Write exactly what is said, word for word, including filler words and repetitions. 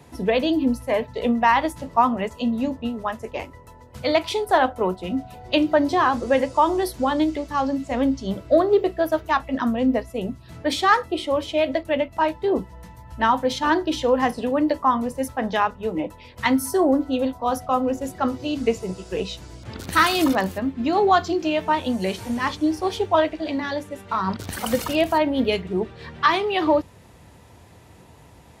readying himself to embarrass the Congress in U P once again. Elections are approaching. In Punjab, where the Congress won in two thousand seventeen only because of Captain Amarinder Singh, Prashant Kishore shared the credit pie too. Now Prashant Kishore has ruined the Congress's Punjab unit, and soon he will cause Congress's complete disintegration. Hi and welcome. You're watching T F I English, the national socio-political analysis arm of the T F I Media Group. I am your host